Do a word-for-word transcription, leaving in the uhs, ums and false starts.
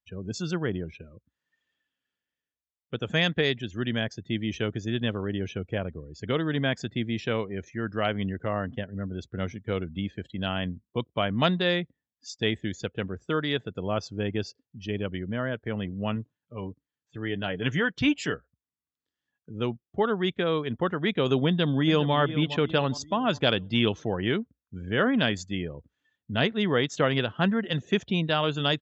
show. This is a radio show. But the fan page is Rudy Maxa T V Show because they didn't have a radio show category. So go to Rudy Maxa T V Show if you're driving in your car and can't remember this promotion code of D fifty-nine. Book by Monday. Stay through September thirtieth at the Las Vegas J W Marriott. Pay only one hundred three dollars a night. And if you're a teacher, the Puerto Rico in Puerto Rico, the Wyndham Rio Mar Beach Hotel and Spa has got a deal for you. Very nice deal. Nightly rates starting at one hundred fifteen dollars a night